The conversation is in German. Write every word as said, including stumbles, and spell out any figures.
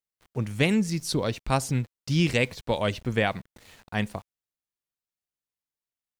und wenn sie zu euch passen, direkt bei euch bewerben. Einfach